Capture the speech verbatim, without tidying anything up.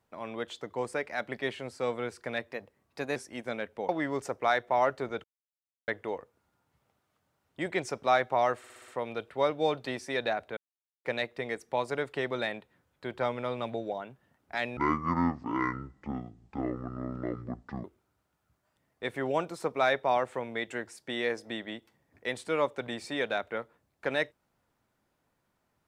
on which the COSEC application server is connected to this Ethernet port. We will supply power to the COSEC door. You can supply power from the twelve volt D C adapter connecting its positive cable end to terminal number one and negative end to terminal number two. If you want to supply power from matrix P S B B instead of the D C adapter, connect